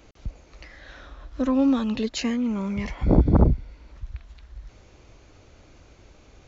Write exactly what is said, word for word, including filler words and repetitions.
рома англичанин умер